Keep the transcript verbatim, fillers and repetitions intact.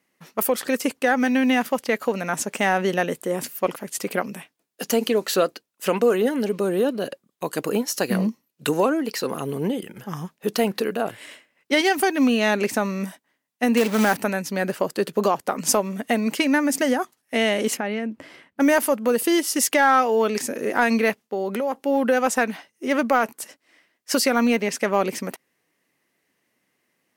vad folk skulle tycka. Men nu när jag har fått reaktionerna så kan jag vila lite i att folk faktiskt tycker om det. Jag tänker också att från början när du började baka på Instagram, mm. då var du liksom anonym. Aha. Hur tänkte du där? Jag jämförde med liksom en del bemötanden som jag hade fått ute på gatan. Som en kvinna med slöja eh, i Sverige. Ja, men jag har fått både fysiska och liksom angrepp och glåpord. Och jag var så här, jag vill bara att sociala medier ska vara liksom ett